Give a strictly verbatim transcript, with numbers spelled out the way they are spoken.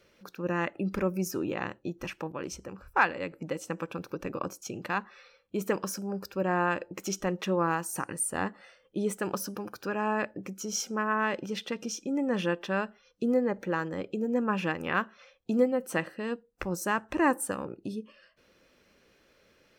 które improwizuje i też powoli się tym chwalę, jak widać na początku tego odcinka. Jestem osobą, która gdzieś tańczyła salsę i jestem osobą, która gdzieś ma jeszcze jakieś inne rzeczy, inne plany, inne marzenia, inne cechy poza pracą. I